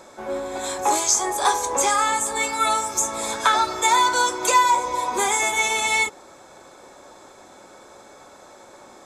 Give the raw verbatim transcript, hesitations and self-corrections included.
Visions of dazzling rooms I'll never get.